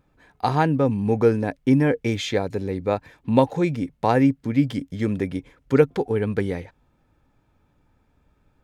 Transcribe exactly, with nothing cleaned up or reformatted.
ꯑꯍꯥꯟꯕ ꯃꯨꯘꯜꯅ ꯏꯟꯅꯔ ꯑꯦꯁꯤꯌꯥꯗ ꯂꯩꯕ ꯃꯈꯣꯏꯒꯤ ꯄꯥꯔꯤ ꯄꯨꯔꯤꯒꯤ ꯌꯨꯝꯗꯒꯤ ꯄꯨꯔꯛꯄ ꯑꯣꯏꯔꯝꯕ ꯌꯥꯏ꯫